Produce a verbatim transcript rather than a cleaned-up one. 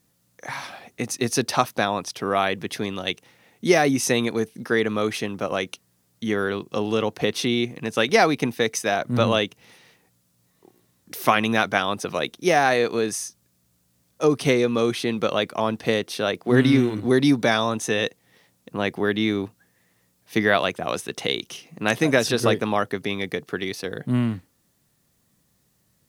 it's it's a tough balance to ride between like, yeah, you sang it with great emotion, but like you're a little pitchy, and it's like, yeah, we can fix that, mm-hmm. but like finding that balance of like, yeah, it was okay emotion, but like on pitch, like where mm. do you where do you balance it, and like where do you figure out like that was the take? And I think that's, that's just great. Like the mark of being a good producer. Mm.